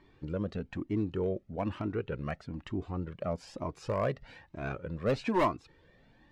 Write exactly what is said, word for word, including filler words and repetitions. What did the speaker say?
limited to indoor one hundred and maximum two hundred outside uh, in restaurants.